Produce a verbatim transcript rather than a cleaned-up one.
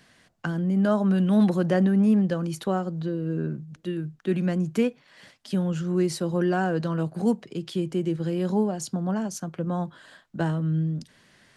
un énorme nombre d'anonymes dans l'histoire de, de, de l'humanité qui ont joué ce rôle-là euh, dans leur groupe et qui étaient des vrais héros à ce moment-là. Simplement, bah, hum,